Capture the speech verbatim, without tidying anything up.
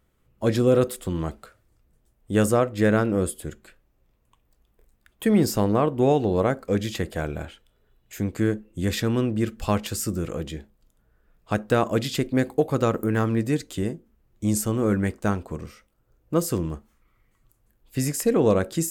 Acılara tutunmak. Yazar Ceren Öztürk. Tüm insanlar doğal olarak acı çekerler. Çünkü yaşamın bir parçasıdır acı. Hatta acı çekmek o kadar önemlidir ki insanı ölmekten korur. Nasıl mı? Fiziksel olarak